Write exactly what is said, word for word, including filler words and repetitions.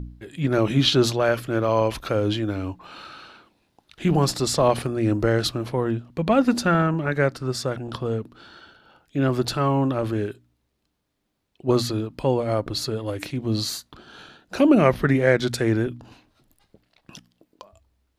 you know, he's just laughing it off because, you know, he wants to soften the embarrassment for you. But by the time I got to the second clip, you know, the tone of it was the polar opposite. Like, he was coming off pretty agitated.